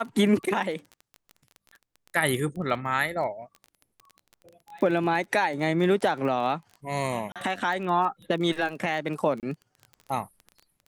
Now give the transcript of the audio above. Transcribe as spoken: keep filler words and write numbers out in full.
อบกินไก่ไก่คือผลไม้หรอผลไม้ไก่ไงไม่รู้จักหรออ๋อคล้ายๆเงาะจะมีรังแคเป็นขนอ้าว